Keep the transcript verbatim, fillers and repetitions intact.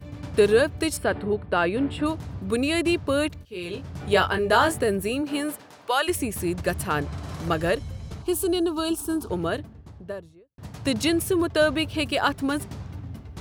تہٕ رٲبطٕچ سطحُک تعیُن چھُ بنیٲدی پٲٹھۍ کھیل یا انداز تنظیٖم ہنٛز پالیسی سۭتۍ گژھان مگر حصہٕ نِنہٕ وٲلۍ سٕنٛز عمر، درجہٕ تہٕ جنسہٕ مُطٲبق ہٮ۪کہِ اتھ منٛز۔